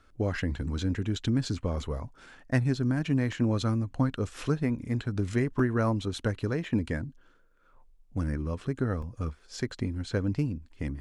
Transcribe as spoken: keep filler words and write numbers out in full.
Washington was introduced to Missus Boswell, and his imagination was on the point of flitting into the vapory realms of speculation again, when a lovely girl of sixteen or seventeen came in.